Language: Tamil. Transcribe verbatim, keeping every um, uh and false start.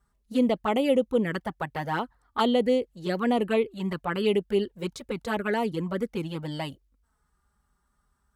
இந்தப் படையெடுப்பு நடத்தப்பட்டதா அல்லது யவனர்கள் இந்தப் படையெடுப்பில் வெற்றி பெற்றார்களா என்பது தெரியவில்லை.